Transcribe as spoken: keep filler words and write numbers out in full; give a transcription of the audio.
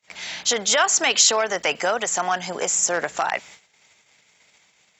should just make sure that they go to someone who is certified.